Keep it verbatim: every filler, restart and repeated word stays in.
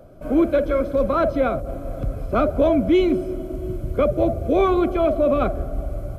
Putea Ceoslovacia s-a convins că poporul ceoslovac